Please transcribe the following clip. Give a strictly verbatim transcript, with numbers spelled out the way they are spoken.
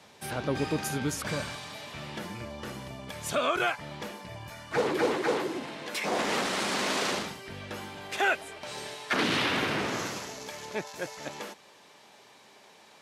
里ごと潰すか。そうだ。勝つ。